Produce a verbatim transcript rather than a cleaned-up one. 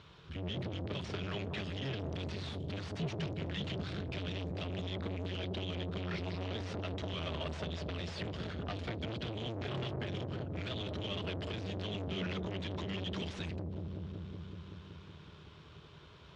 public. De par sa longue carrière basée sur deux stages de public, carrière terminée comme directeur de l'école Jean Jaurès à Thouars. Sa disparition affecte notamment Bernard Pénaud, maire de Thouars et président de la communauté de communes du Thouarçais.